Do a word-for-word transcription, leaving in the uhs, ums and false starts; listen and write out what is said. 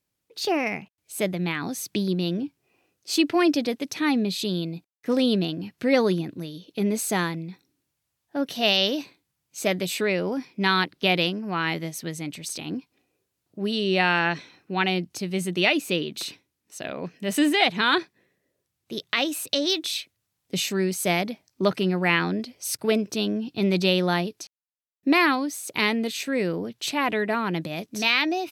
"Sure," said the mouse, beaming. She pointed at the time machine, gleaming brilliantly in the sun. "Okay," said the shrew, not getting why this was interesting. "We, uh, wanted to visit the Ice Age, so this is it, huh?" "The Ice Age?" the shrew said, looking around, squinting in the daylight. Mouse and the shrew chattered on a bit. "Mammoth